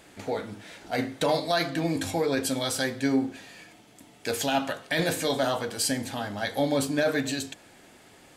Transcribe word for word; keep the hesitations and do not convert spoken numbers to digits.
important. I don't like doing toilets unless I do the flapper and the fill valve at the same time. I almost never just